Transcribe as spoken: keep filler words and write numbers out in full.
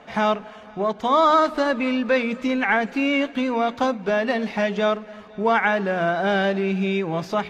وطاف بالبيت العتيق وقبل الحجر وعلى آله وصحبه